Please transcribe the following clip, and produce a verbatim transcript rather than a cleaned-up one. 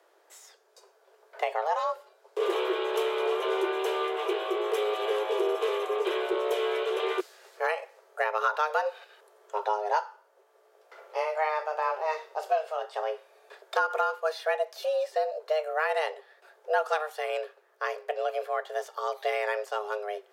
Take our lid off. Alright, grab a hot dog bun. Hot dog it up. And grab about eh, a spoonful of chili. Top it off with shredded cheese and dig right in. No clever saying. I've been looking forward to this all day and I'm so hungry.